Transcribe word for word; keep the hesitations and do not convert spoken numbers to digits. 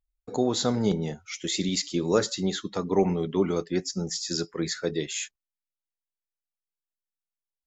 никакого сомнения, что сирийские власти несут огромную долю ответственности за происходящее.